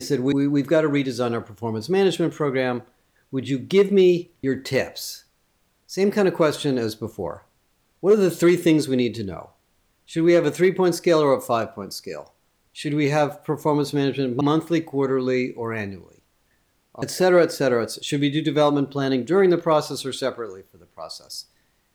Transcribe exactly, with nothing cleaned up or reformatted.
said, we, we've got to redesign our performance management program. Would you give me your tips? Same kind of question as before. What are the three things we need to know? Should we have a three-point scale or a five-point scale? Should we have performance management monthly, quarterly, or annually? Et cetera, et cetera. Should we do development planning during the process or separately for the process?